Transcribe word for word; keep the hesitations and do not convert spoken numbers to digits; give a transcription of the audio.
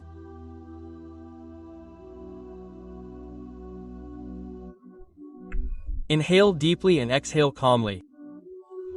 Inhale deeply and exhale calmly.